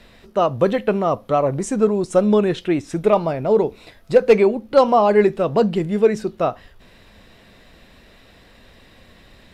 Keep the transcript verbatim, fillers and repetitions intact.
Budget ಅನ್ನು ಪ್ರಾರಂಭಿಸಿದರು ಸನ್ಮಾನ್ಯ ಶ್ರೀ ಸಿದ್ದರಾಮಯ್ಯನವರು. ಜೊತೆಗೆ ಉತ್ತಮ ಆಡಳಿತ ಬಗ್ಗೆ ವಿವರಿಸುತ್ತಾ